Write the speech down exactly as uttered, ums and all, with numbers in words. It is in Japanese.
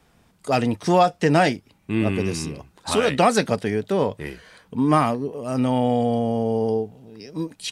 あれに加わってないわけですよ。それはなぜかというと、はい、まああのー、